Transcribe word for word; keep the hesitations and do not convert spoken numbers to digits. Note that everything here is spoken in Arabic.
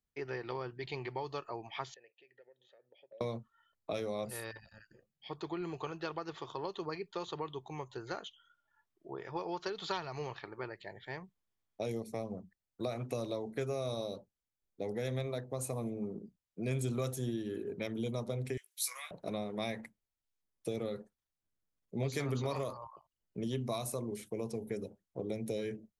ايه ده اللي هو البيكنج باودر او محسن الكيك ده برضو ساعات بحطه. اه ايوه عارف. آه، بحط كل المكونات دي على بعض في الخلاط، وبجيب طاسه برضو تكون ما بتلزقش. وهو هو طريقته سهله عموما، خلي بالك يعني، فاهم. ايوه فاهمك. لا انت لو كده، لو جاي منك مثلا ننزل دلوقتي نعمل لنا بان كيك بسرعة، انا معاك. إيه رأيك؟ بص ممكن انا بالمرة بصراحه، نجيب عسل وشوكولاتة وكده، ولا انت ايه؟